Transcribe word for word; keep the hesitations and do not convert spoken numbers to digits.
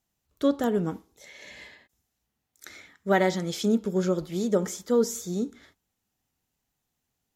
Totalement. Voilà, j'en ai fini pour aujourd'hui. Donc si toi aussi,